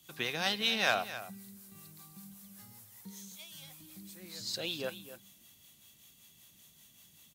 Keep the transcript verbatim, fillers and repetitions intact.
A big idea. See ya. See ya.